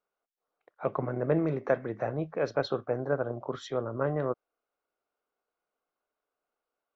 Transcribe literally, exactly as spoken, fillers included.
El comandament militar britànic es va sorprendre de la incursió alemanya en el territori.